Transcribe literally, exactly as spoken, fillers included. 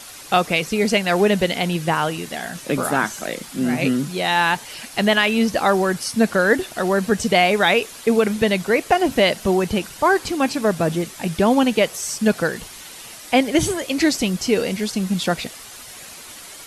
Okay, so you're saying there wouldn't have been any value there for Exactly. us, right? Mm-hmm. Yeah. And then I used our word snookered, our word for today, right? It would have been a great benefit, but would take far too much of our budget. I don't want to get snookered. And this is interesting, too. Interesting construction.